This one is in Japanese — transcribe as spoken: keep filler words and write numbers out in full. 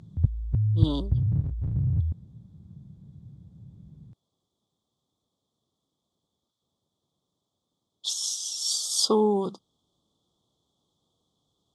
うん。そう